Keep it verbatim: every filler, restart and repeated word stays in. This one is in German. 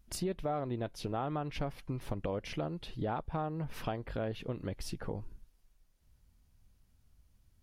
Qualifiziert waren die Nationalmannschaften von Deutschland, Japan, Frankreich und Mexiko.